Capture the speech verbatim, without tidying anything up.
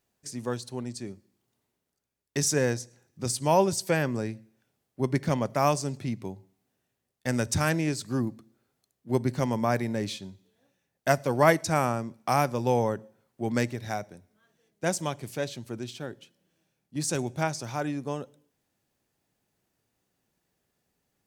verse twenty-two. It says, the smallest family will become a thousand people, and the tiniest group will become a mighty nation. At the right time, I, the Lord, will make it happen. That's my confession for this church. You say, well, Pastor, how do you going to?